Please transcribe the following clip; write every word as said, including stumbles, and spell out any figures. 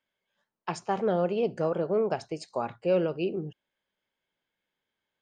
Aztarna horiek gaur egun Gasteizko Arkeologi Museoan daude.